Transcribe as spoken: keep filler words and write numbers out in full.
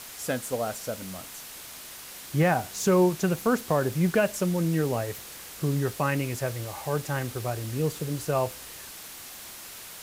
since the last seven months? Yeah, so to the first part, if you've got someone in your life who you're finding is having a hard time providing meals for themselves,